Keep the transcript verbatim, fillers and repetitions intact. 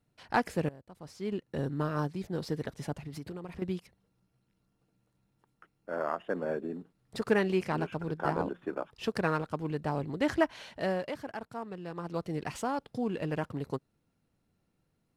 أكثر تفاصيل مع ضيفنا أستاذ الاقتصاد حبيب زيتونة. مرحبا بك. عسلامة هادين. شكرا لك على قبول الدعوة. شكرا على قبول الدعوة المداخلة. آخر أرقام المعهد الوطني للإحصاء تقول الرقم اللي كنت